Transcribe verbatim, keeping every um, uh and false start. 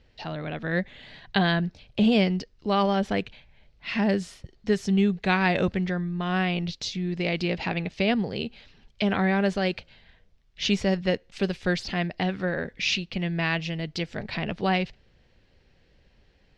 tell her whatever. Um, and Lala's like, has this new guy opened your mind to the idea of having a family? And Ariana's like, she said that for the first time ever, she can imagine a different kind of life.